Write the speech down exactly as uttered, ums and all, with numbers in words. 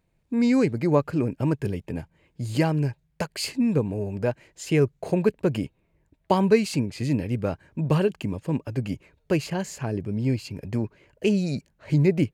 ꯃꯤꯑꯣꯏꯕꯒꯤ ꯋꯥꯈꯜꯂꯣꯟ ꯑꯃꯠꯇ ꯂꯩꯇꯅ ꯌꯥꯝꯅ ꯇꯛꯁꯤꯟꯕ ꯃꯑꯣꯡꯗ ꯁꯦꯜ ꯈꯣꯝꯒꯠꯄꯒꯤ ꯄꯥꯝꯕꯩꯁꯤꯡ ꯁꯤꯖꯤꯟꯅꯔꯤꯕ ꯚꯥꯔꯠꯀꯤ ꯃꯐꯝ ꯑꯗꯨꯒꯤ ꯄꯩꯁꯥ ꯁꯥꯜꯂꯤꯕ ꯃꯤꯑꯣꯏꯁꯤꯡ ꯑꯗꯨ ꯑꯩ ꯍꯩꯅꯗꯦ꯫